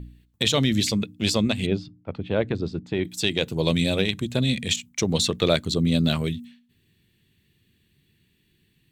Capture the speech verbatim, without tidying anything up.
És ami viszont, viszont nehéz, tehát hogyha elkezdesz egy céget valamilyenre építeni, és csomószor találkozom ilyennel, hogy